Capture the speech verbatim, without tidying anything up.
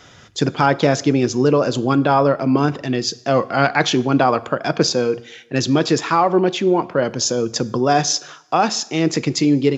to the podcast, giving as little as one dollar a month and as or actually one dollar per episode, and as much as however much you want per episode to bless us and to continue getting